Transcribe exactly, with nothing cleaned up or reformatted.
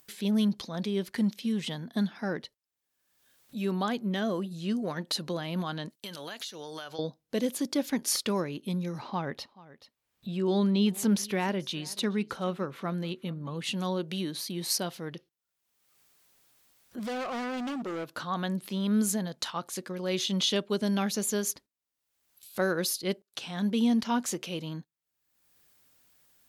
feeling plenty of confusion and hurt. You might know you weren't to blame on an intellectual level, but it's a different story in your heart. You'll need some strategies to recover from the emotional abuse you suffered. There are a number of common themes in a toxic relationship with a narcissist. First, it can be intoxicating.